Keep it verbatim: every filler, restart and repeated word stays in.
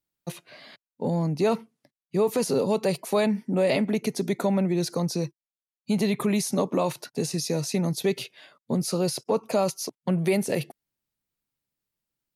Und ja, ich hoffe, es hat euch gefallen, neue Einblicke zu bekommen, wie das Ganze hinter die Kulissen abläuft. Das ist ja Sinn und Zweck unseres Podcasts. Und wenn es euch